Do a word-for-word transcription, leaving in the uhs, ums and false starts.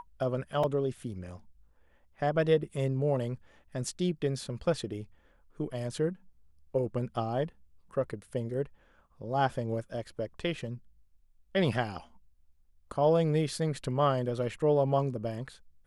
of an elderly female, habited in mourning and steeped in simplicity, who answered, open-eyed, crooked-fingered, laughing with expectation, "Anyhow," calling these things to mind as I stroll among the banks,